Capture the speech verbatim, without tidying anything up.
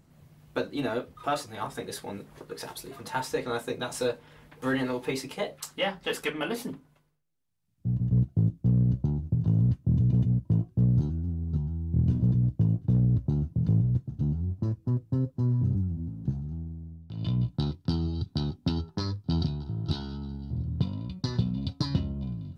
But, you know, personally, I think this one looks absolutely fantastic, and I think that's a brilliant little piece of kit. Yeah, let's give them a listen.